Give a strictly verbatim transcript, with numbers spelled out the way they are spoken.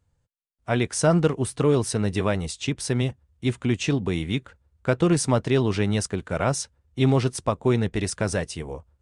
Александр устроился на диване с чипсами и включил боевик, который смотрел уже несколько раз, и может спокойно пересказать его,